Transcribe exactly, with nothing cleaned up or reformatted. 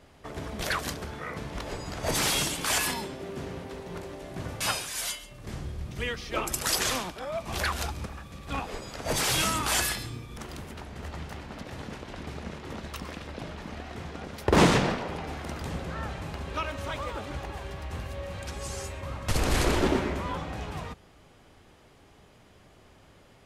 Clear shot. Got him sighted.